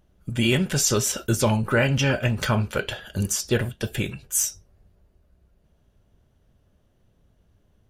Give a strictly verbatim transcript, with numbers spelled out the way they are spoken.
The emphasis is on grandeur and comfort instead of defense.